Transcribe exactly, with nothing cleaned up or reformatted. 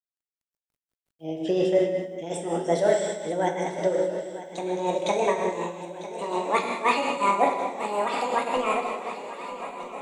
في فيلم اسمه ذا جورج اللي هو الحدود، كان بيتكلم عن واحد واحد واحد واحد واحد تاني